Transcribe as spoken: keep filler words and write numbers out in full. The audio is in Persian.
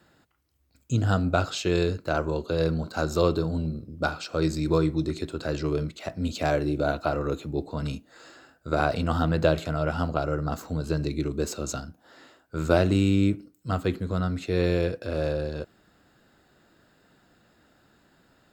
این هم بخش در واقع متضاد اون بخش‌های زیبایی بوده که تو تجربه می‌کردی و قراره که بکنی و اینا همه در کنار هم قرار مفهوم زندگی رو بسازن. ولی من فکر می‌کنم که